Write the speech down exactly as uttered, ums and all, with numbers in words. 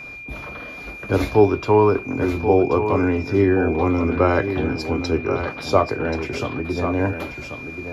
Got to pull the toilet, and there's a bolt up underneath here and one in the back, and it's going to take a socket wrench or something to get in there.